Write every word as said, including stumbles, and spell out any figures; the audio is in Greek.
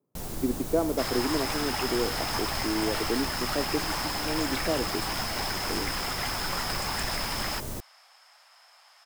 Κριτικά με τα προηγούμενα χρόνια που αποτελεί τις εστάτες της είναι δυσάρεστες.